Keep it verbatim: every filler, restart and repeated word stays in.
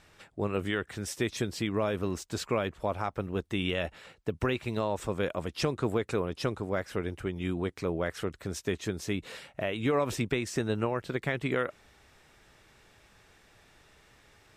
one of your constituency rivals described what happened with the uh, the breaking off of a, of a chunk of Wicklow and a chunk of Wexford into a new Wicklow-Wexford constituency. Uh, you're obviously based in the north of the county. Or